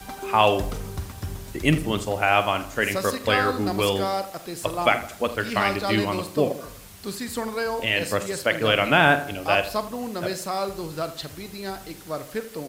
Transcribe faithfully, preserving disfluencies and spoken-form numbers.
how the influence will have on trading for a player who will affect what they're trying to do on the floor. And for us to speculate on that, you know, that, that